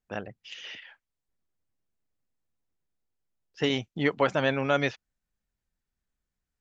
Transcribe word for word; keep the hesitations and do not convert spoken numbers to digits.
Dale. Sí, yo pues también uno de mis